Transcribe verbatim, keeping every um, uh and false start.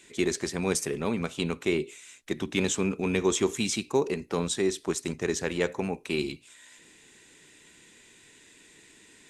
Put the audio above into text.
quieres que se muestre, ¿no? Me imagino que, que tú tienes un, un negocio físico, entonces pues te interesaría como que